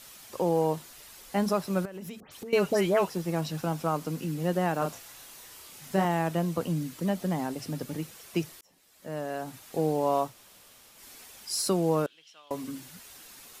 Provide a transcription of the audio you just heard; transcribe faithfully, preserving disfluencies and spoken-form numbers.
Och en sak som är väldigt viktig att säga också till kanske framförallt de yngre, det är att världen på internet, den är liksom inte på riktigt. Uh, och så liksom